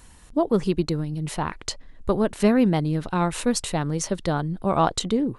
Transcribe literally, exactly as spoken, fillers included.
What will he be doing, in fact, but what very many of our first families have done or ought to do?